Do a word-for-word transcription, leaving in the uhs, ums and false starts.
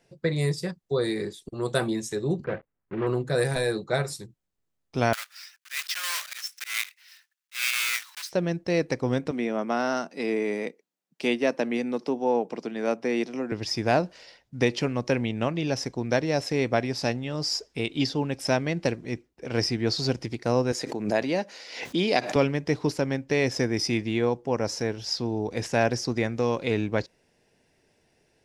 experiencias, pues uno también se educa, uno nunca deja de educarse. Claro. De hecho, este, eh, justamente te comento, mi mamá, eh, que ella también no tuvo oportunidad de ir a la universidad. De hecho, no terminó ni la secundaria hace varios años. Eh, hizo un examen, ter- eh, recibió su certificado de secundaria y actualmente justamente se decidió por hacer su, estar estudiando el bachillerato